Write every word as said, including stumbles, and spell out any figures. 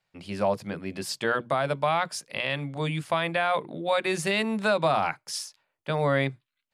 He's ultimately disturbed by the box, and will you find out what is in the box? Don't worry,